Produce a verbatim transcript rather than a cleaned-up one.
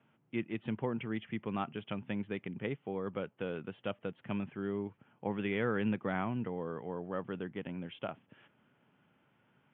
it, it's important to reach people not just on things they can pay for, but the the stuff that's coming through over the air or in the ground or or wherever they're getting their stuff.